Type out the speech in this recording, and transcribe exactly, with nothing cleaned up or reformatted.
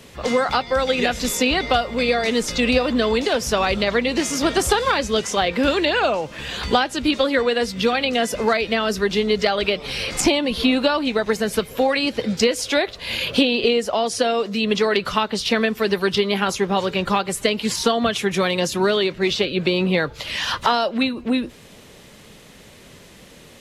We're up early yes. enough to see it, but we are in a studio with no windows, so I never knew this is what the sunrise looks like. Who knew? Lots of people here with us. Joining us right now is Virginia Delegate Tim Hugo. He represents the fortieth District. He is also the Majority Caucus Chairman for the Virginia House Republican Caucus. Thank you so much for joining us. Really appreciate you being here. Uh, we we.